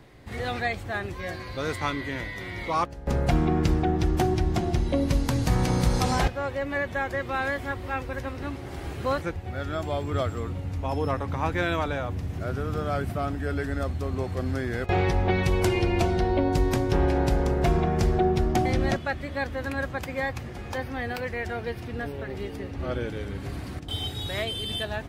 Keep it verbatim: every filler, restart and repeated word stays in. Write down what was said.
हम राजस्थान के राजस्थान के हैं। तो आप हमारे तो आगे मेरे दादे बाबे सब काम करे कम से कम बहुत। मेरा नाम बाबू राठौड़। बाबू राठौड़ कहाँ के रहने वाले हैं आप? ऐसे तो राजस्थान के, लेकिन अब तो लोकल में ही है। नहीं, मेरे पति करते थे, मेरे पति की दस महीनों की डेट हो गई, इसकी नस पड़ गई थी। अरे अरे मैं इनकलाब